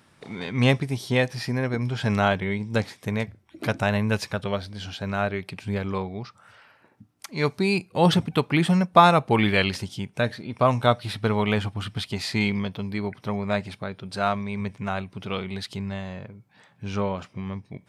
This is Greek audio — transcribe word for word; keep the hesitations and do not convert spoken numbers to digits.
μια επιτυχία της είναι με το σενάριο. Εντάξει, η ταινία κατά ενενήντα τοις εκατό βασίζεται στο σενάριο και τους διαλόγους, οι οποίοι ως επιτοπλίστων είναι πάρα πολύ ρεαλιστικοί. Εντάξει, υπάρχουν κάποιες υπερβολές, όπως είπες και εσύ, με τον τύπο που τραγουδάει και σπάει το τζάμι, ή με την άλλη που τρώει, λες και είναι ζώο, ας πούμε, που